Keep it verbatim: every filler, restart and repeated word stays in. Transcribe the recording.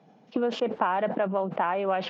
que você para para voltar, eu acho